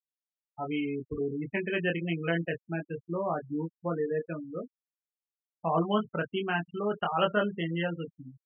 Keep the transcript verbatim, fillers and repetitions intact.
అవి ఇప్పుడు రీసెంట్‌గా జరిగిన ఇంగ్లాండ్ టెస్ట్ మ్యాచెస్‌లో ఆ డ్యూక్ బాల్ ఏదైతే ఉందో, ఆల్మోస్ట్ ప్రతి మ్యాచ్‌లో చాలా సార్లు చేంజ్ చేయాల్సొచ్చింది.